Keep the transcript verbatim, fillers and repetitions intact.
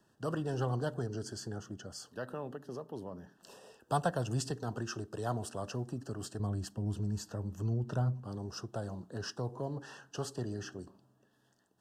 Dobrý deň, želám, ďakujem, že ste si našli čas. Ďakujem pekne za pozvanie. Pán Takáč, vy ste k nám prišli priamo z tlačovky, ktorú ste mali spolu s ministrom vnútra, pánom Šutajom Eštokom. Čo ste riešili?